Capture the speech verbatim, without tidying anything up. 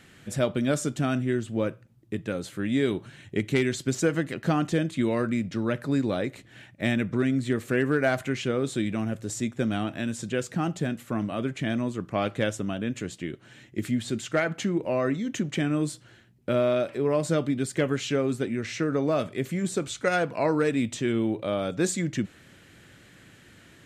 It's helping us a ton. Here's what it does for you. It caters specific content you already directly like, and it brings your favorite after shows so you don't have to seek them out, and it suggests content from other channels or podcasts that might interest you. If you subscribe to our YouTube channels, uh, it will also help you discover shows that you're sure to love. If you subscribe already to uh, this YouTube